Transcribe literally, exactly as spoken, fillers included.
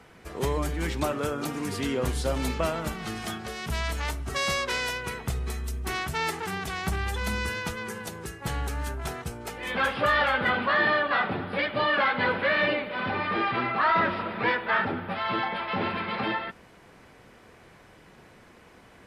onde os malandros iam sambar. E não chora, não mama, segura meu bem, a chupeta.